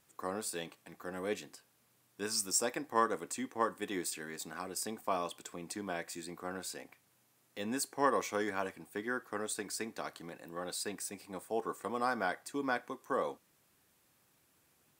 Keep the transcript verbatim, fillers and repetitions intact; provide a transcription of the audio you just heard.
ChronoSync, and ChronoAgent. This is the second part of a two-part video series on how to sync files between two Macs using ChronoSync. In this part, I'll show you how to configure a ChronoSync sync document and run a sync syncing a folder from an iMac to a MacBook Pro.